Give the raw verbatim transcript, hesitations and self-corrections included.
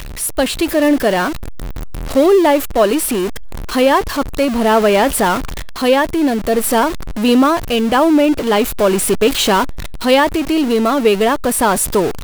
स्पष्टीकरण करा. Hole life पॉलिसीत हयात हप्ते भरावयाचा हयातीनंतरचा विमा एंडाउमेंट लाईफ पॉलिसीपेक्षा हयातीतील विमा वेगळा कसा असतो.